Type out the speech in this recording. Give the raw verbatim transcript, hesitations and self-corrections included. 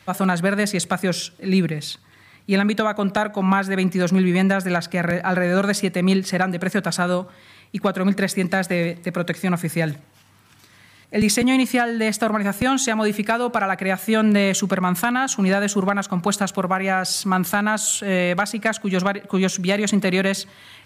a zonas verdes y espacios libres. Y el ámbito va a contar con más de veintidós mil viviendas, de las que alrededor de siete mil serán de precio tasado y cuatro mil trescientas de, de protección oficial. El diseño inicial de esta urbanización se ha modificado para la creación de supermanzanas, unidades urbanas compuestas por varias manzanas eh, básicas cuyos, cuyos viarios interiores